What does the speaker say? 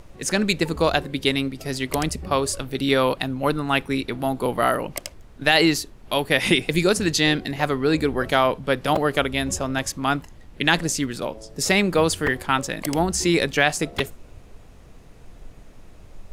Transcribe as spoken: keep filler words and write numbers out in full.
It's going to be difficult at the beginning because you're going to post a video and more than likely it won't go viral. That is okay. If you go to the gym and have a really good workout but don't work out again until next month, you're not going to see results. The same goes for your content. You won't see a drastic difference